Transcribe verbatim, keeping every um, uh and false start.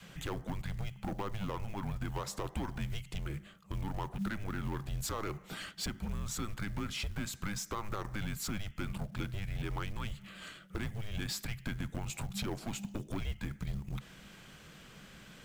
au contribuit probabil la numărul devastator de victime în urma cutremurelor din țară. Se pun însă întrebări și despre standardele țării pentru clădirile mai noi. Regulile stricte de construcție au fost ocolite prin